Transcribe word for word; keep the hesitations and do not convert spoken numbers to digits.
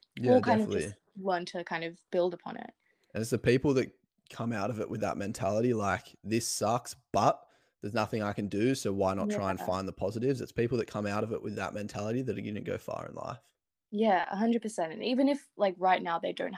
Yeah, or kind definitely. of just learn to kind of build upon it. And it's the people that come out of it with that mentality, like, this sucks, but there's nothing I can do, so why not yeah. try and find the positives? It's people that come out of it with that mentality that are going to go far in life. Yeah, one hundred percent. And even if, like, right now they don't